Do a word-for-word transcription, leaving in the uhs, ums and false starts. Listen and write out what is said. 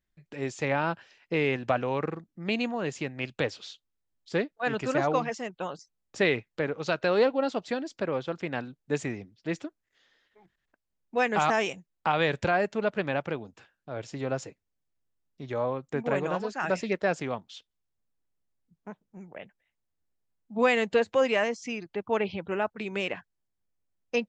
eh, sea eh, el valor mínimo de cien mil pesos, ¿sí? Y Bueno, que tú lo sea un... escoges entonces. Sí, pero, o sea, te doy algunas opciones, pero eso al final decidimos. ¿Listo? Bueno, A, está bien. a ver, trae tú la primera pregunta, a ver si yo la sé. Y yo te traigo Bueno, la, vamos a la ver. siguiente, así vamos. Bueno. Bueno, entonces podría decirte, por ejemplo, la primera. ¿En